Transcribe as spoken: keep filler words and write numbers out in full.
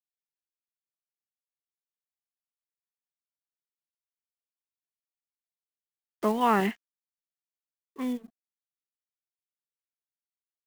Đúng rồi. Ừm.